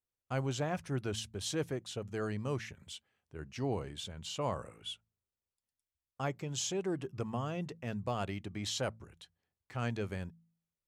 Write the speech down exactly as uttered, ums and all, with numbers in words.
I was after the specifics of their emotions, their joys and sorrows. I considered the mind and body to be separate, kind of an